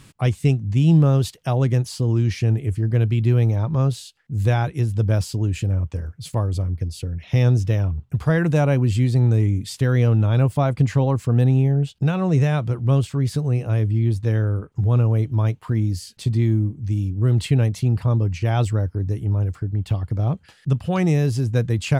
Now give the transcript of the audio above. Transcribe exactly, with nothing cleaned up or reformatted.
I think the most elegant solution, if you're going to be doing Atmos, that is the best solution out there, as far as I'm concerned, hands down. And prior to that, I was using the Stereo nine oh five controller for many years. Not only that, but most recently, I've used their one oh eight mic pre's to do the Room two nineteen combo jazz record that you might have heard me talk about. The point is, is that they check